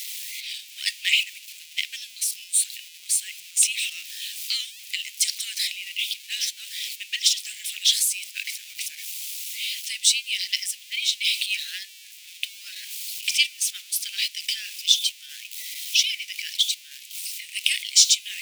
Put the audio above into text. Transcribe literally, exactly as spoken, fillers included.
احنا بدنا دائما النص نوصل لنصيحه او الانتقاد، خلينا نحكي بناخده بنبلش نتعرف على شخصيتنا اكثر واكثر. طيب جينيا، هلا اذا بدنا نيجي نحكي عن موضوع كثير بنسمع مصطلح ذكاء اجتماعي، شو يعني ذكاء اجتماعي؟ الذكاء الاجتماعي